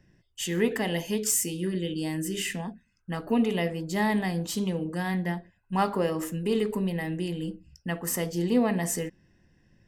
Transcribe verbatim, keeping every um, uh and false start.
Shirika la H C U lilianzishwa na kundi la vijana nchini Uganda mwaka wa elfu mbili kumi na mbili na kusajiliwa na serikali